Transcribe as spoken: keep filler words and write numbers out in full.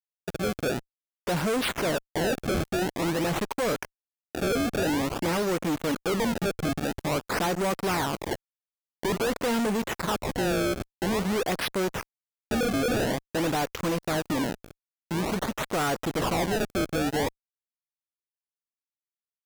The hosts are all currently in Vanessa Quirk. Is now working for an urban improvement park, Sidewalk Lab. We break down the week's top stories, interview experts, in about twenty-five minutes. You can subscribe to the Sidewalk